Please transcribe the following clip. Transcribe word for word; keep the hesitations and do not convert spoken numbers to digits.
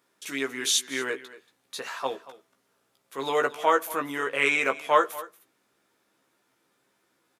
ministry of your Spirit to help. For Lord, apart from your aid, apart